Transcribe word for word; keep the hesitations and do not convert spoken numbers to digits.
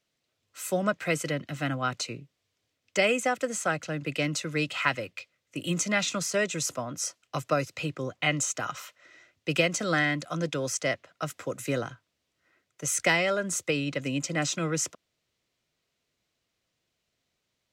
Former President of Vanuatu. Days after the cyclone began to wreak havoc, the international surge response, of both people and stuff, began to land on the doorstep of Port Vila. The scale and speed of the international response